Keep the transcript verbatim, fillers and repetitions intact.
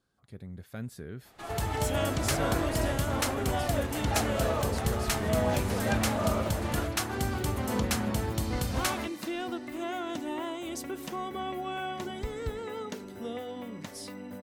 getting defensive. I can feel the paradise before my world implodes.